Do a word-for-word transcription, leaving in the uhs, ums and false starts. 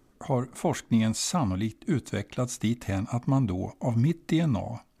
har forskningen sannolikt utvecklats dithän att man då av mitt D N A